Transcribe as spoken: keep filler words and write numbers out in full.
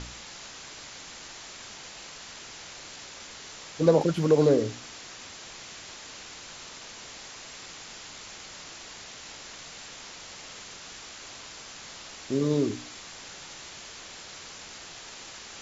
كنا بنخش في الاغنيه. امم